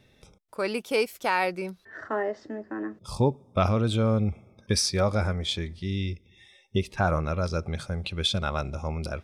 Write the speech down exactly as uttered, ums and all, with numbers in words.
کلی کیف کردیم. خواهش میکنم. خب بهار جان، به سیاق همیشگی یک ترانه رو ازت میخوایم که به شنونده هامون در